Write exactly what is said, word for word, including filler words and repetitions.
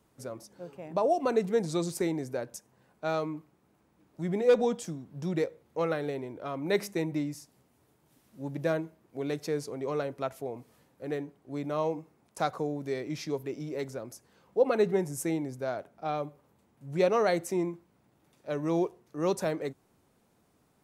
exams. Okay. But what management is also saying is that um, we've been able to do the online learning. Um, next ten days, we'll be done with lectures on the online platform. And then we now tackle the issue of the e-exams. What management is saying is that um, we are not writing a real, real-time exam.